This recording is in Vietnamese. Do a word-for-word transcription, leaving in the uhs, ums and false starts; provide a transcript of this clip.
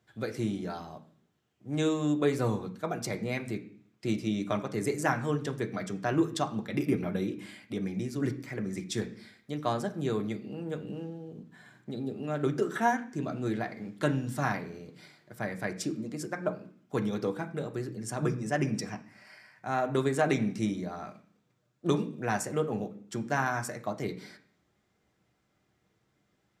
Vậy thì, ờ, như bây giờ các bạn trẻ như em thì thì thì còn có thể dễ dàng hơn trong việc mà chúng ta lựa chọn một cái địa điểm nào đấy để mình đi du lịch hay là mình dịch chuyển. Nhưng có rất nhiều những những những những, ơ, đối tượng khác thì mọi người lại cần phải phải phải chịu những cái sự tác động của nhiều yếu tố khác nữa, ví dụ như gia bình gia đình chẳng hạn. À, đối với gia đình thì, ờ, đúng là sẽ luôn ủng hộ chúng ta sẽ có thể